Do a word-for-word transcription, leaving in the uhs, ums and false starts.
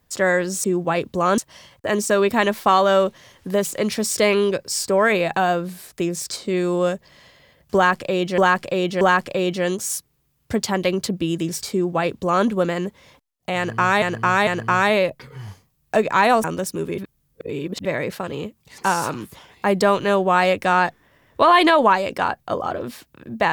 sisters, two white blondes. And so we kind of follow this interesting story of these two black agent, black agent, black agents pretending to be these two white blonde women. And I and I and I I also found this movie very funny. Um, I don't know why it got. Well, I know why it got a lot of bad